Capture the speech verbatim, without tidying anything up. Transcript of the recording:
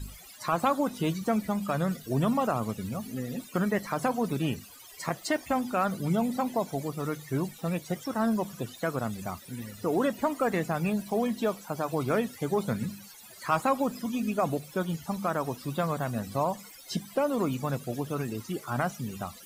자사고 재지정 평가는 오 년마다 하거든요. 네. 그런데 자사고들이 자체 평가한 운영성과 보고서를 교육청에 제출하는 것부터 시작을 합니다. 네. 올해 평가 대상인 서울지역 자사고 열세 곳은 자사고 주기기가 목적인 평가라고 주장을 하면서 집단으로 이번에 보고서를 내지 않았습니다.